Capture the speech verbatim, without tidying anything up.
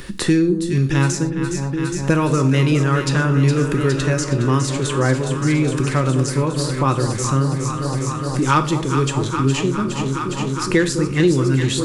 Two, in passing, that although many in our town knew of the grotesque and monstrous rivalry of the Karamazovs, father and son, the object of which was Pulisheva, scarcely anyone understood